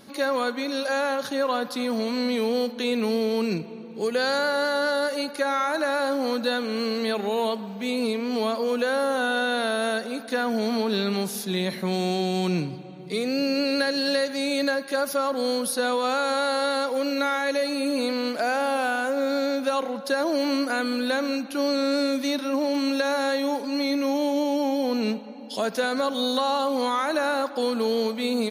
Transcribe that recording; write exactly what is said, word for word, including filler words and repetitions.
وبالآخرة هم يوقنون أولئك على هدى من ربهم وأولئك هم المفلحون إن الذين كفروا سواء عليهم أنذرتهم أم لم تنذرهم لا يؤمنون ختم الله على قلوبهم